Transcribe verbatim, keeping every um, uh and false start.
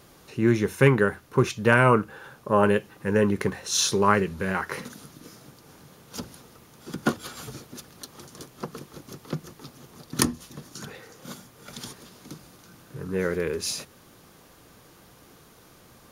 to use your finger, push down on it, and then you can slide it back. And there it is.